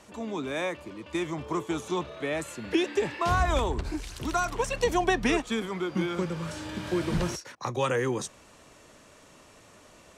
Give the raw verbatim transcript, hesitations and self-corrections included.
Com o moleque, ele teve um professor péssimo. Peter! Miles! Cuidado! Você teve um bebê! Eu tive um bebê. Cuida mais, cuida mais. Agora eu as...